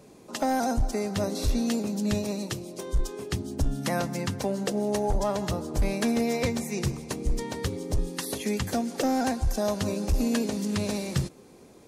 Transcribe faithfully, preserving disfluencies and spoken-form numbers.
Pape mashine yamepungua mapenzi, sijui kampata mwingine.